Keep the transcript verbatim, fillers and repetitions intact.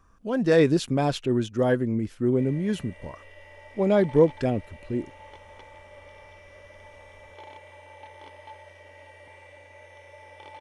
One day, this master was driving me through an amusement park when I broke down completely.